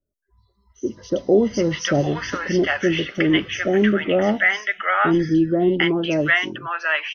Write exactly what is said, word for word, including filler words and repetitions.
It also established the connection between expand the graph and the randomization.